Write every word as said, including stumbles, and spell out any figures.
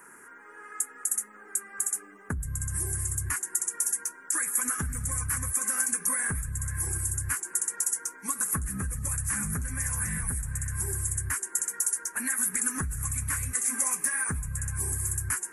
Break from the underworld, coming for the underground. Motherfuckers better watch out for the male hounds. I never been the motherfucking gang that you all down.